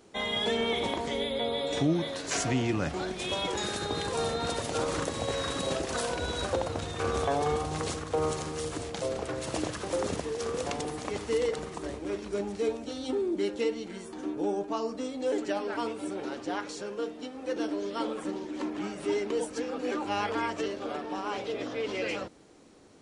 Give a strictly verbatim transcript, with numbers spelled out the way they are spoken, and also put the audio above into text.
Put svile. Өлгөндөн кийин бекерибиз опал дүйнө жалгансың, жакшылык кимге да кылгансың, биз эмес чыгы кара жер бай.